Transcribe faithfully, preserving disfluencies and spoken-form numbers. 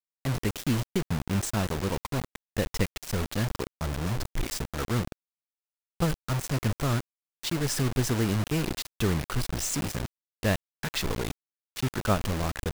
and the key hidden inside a little clock that ticked so gently on the mantelpiece in her room. But on second thought, she was so busily engaged during the Christmas season that, actually, she forgot to lock the